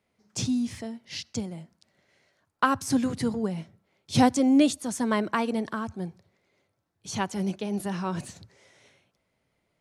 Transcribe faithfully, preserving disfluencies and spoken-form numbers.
Tiefe Stille. Absolute Ruhe. Ich hörte nichts außer meinem eigenen Atmen. Ich hatte eine Gänsehaut.